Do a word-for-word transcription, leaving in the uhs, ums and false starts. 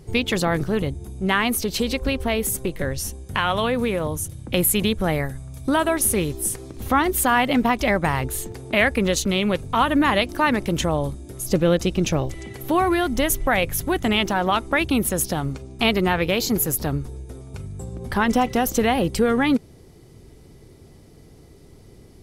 Features are included: nine strategically placed speakers, alloy wheels, a C D player, leather seats, front side impact airbags, air conditioning with automatic climate control, stability control, four-wheel disc brakes with an anti-lock braking system, and a navigation system. Contact us today to arrange